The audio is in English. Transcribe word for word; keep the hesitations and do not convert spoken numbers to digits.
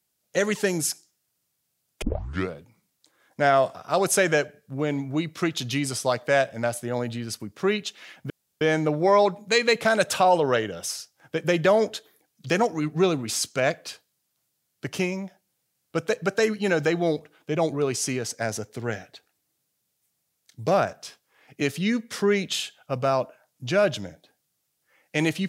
everything's good. Now, I would say that when we preach a Jesus like that, and that's the only Jesus we preach, then the world, they, they kind of tolerate us. They, they don't, they don't re- really respect the king, but they, but they, you know, they won't, they don't really see us as a threat. But if you preach about judgment, and if you